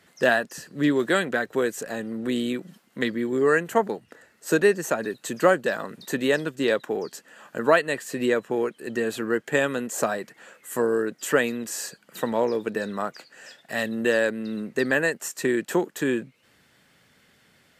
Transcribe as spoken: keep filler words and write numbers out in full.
that we were going backwards and we maybe we were in trouble. So they decided to drive down to the end of the airport, and right next to the airport there's a repairment site for trains from all over Denmark, and um, they managed to talk to